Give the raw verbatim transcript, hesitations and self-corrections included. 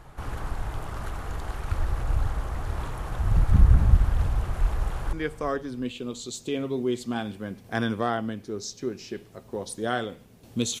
The authority's mission of sustainable waste management and environmental stewardship across the island. Miz